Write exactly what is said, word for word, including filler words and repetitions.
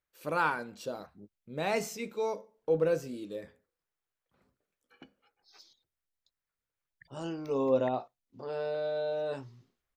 Francia, Messico o Brasile? Allora, eh,